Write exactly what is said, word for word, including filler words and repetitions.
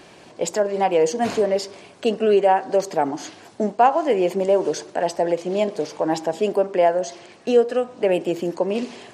extraordinaria de subvenciones que incluirá dos tramos. Un pago de diez mil euros para establecimientos con hasta cinco empleados y otro de veinticinco mil